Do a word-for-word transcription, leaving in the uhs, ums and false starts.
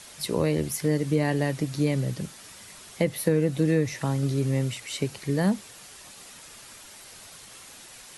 Hiç o elbiseleri bir yerlerde giyemedim. Hepsi öyle duruyor şu an giyilmemiş bir şekilde.